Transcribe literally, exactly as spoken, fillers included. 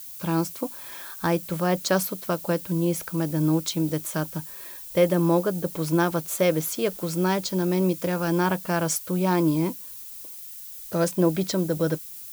пространство, а и това е част от това, което ние искаме да научим децата. Те да могат да познават себе си. Ако знае, че на мен ми трябва една ръка разстояние, т.е. не обичам да бъда